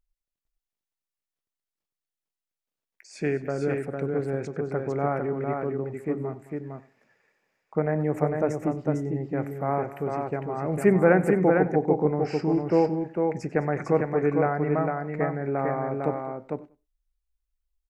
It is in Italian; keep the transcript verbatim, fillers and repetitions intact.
Sì, beh, lui ha fatto cose spettacolari. Io mi ricordo un film, film con Ennio Fantastichini che ha fatto, si chiama, un film veramente poco, poco conosciuto, che si chiama Il corpo dell'anima, che è nella top